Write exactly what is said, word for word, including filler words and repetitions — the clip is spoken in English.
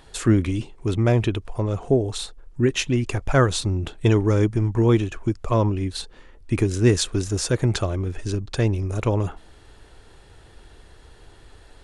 Srugi was mounted upon a horse richly caparisoned in a robe embroidered with palm leaves, because this was the second time of his obtaining that honour.